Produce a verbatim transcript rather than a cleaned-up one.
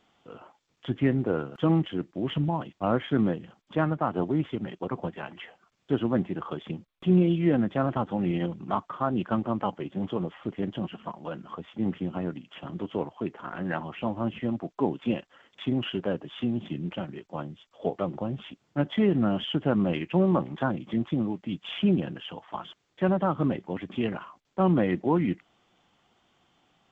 呃之间的争执不是贸易，而是美加拿大在威胁美国的国家安全，这是问题的核心。今年一月呢，加拿大总理马卡尼刚刚到北京做了四天正式访问，和习近平还有李强都做了会谈，然后双方宣布构建新时代的新型战略关系伙伴关系。那这呢是在美中冷战已经进入第七年的时候发生。加拿大和美国是接壤，当美国与